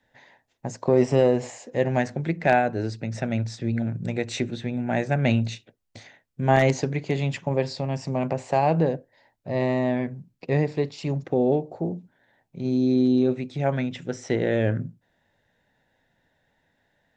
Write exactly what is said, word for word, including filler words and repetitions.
As coisas eram mais complicadas, os pensamentos vinham negativos vinham mais na mente. Mas sobre o que a gente conversou na semana passada, é, eu refleti um pouco e eu vi que realmente você